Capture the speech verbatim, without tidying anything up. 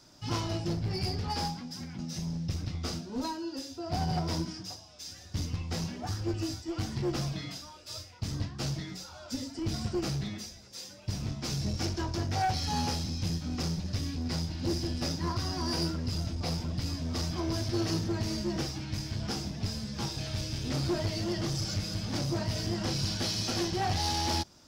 How's it feeling? Running bones. I could just taste it. Just taste it. Pick up the phone. Listen tonight. I went through the greatest. The greatest. The greatest. Yeah.